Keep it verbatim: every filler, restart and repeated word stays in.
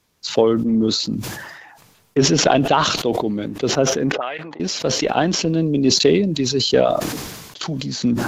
folgen müssen. Es ist ein Sachdokument. Das heißt, entscheidend ist, was die einzelnen Ministerien, die sich ja zu diesem